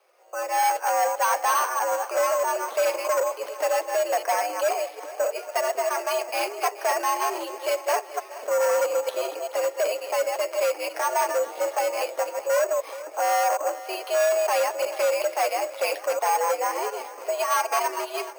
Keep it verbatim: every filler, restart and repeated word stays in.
और ज़्यादा थ्रेड को इस तरह से लगाएंगे तो इस तरह से हमें एंड तक करना है नीचे तक। तो देखिए इस तरह से एक साइड से थ्रेड निकाला, दूसरी साइड एकदम गोल उसी के साइड में थ्रेड के साइड में थ्रेड को डाल देना है। तो यहाँ पे हमने ये